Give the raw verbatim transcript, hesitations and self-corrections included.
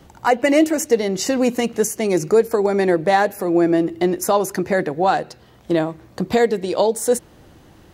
I've been interested in, should we think this thing is good for women or bad for women, and it's always compared to what? You know, compared to the old system.